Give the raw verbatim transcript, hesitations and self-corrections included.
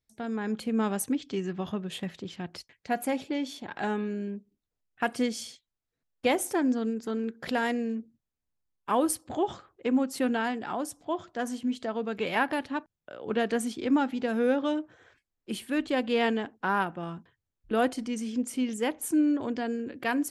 bei meinem Thema, was mich diese Woche beschäftigt hat. Tatsächlich ähm, hatte ich gestern so, so einen kleinen Ausbruch, emotionalen Ausbruch, dass ich mich darüber geärgert habe oder dass ich immer wieder höre, ich würde ja gerne, aber Leute, die sich ein Ziel setzen und dann ganz